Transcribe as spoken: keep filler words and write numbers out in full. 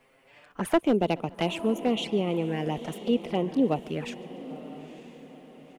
A szakemberek a testmozgás hiánya mellett az étrend nyugatias